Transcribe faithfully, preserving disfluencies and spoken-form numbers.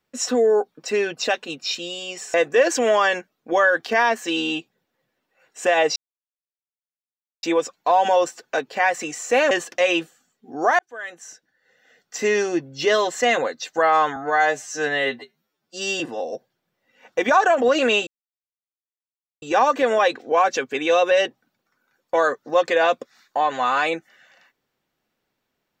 to, to Chuck E. Cheese. And this one where Cassie says she was almost a Cassie sandwich is a reference to Jill Sandwich from Resident Evil. If y'all don't believe me, y'all can like watch a video of it or look it up online.